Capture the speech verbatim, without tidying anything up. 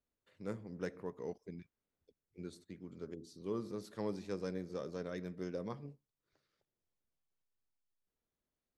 Ne? Und BlackRock auch in der Industrie gut unterwegs ist. So, das kann man sich ja seine, seine eigenen Bilder machen.